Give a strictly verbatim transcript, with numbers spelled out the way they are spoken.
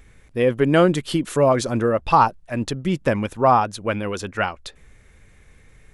They have been known to keep frogs under a pot and to beat them with rods when there was a drought.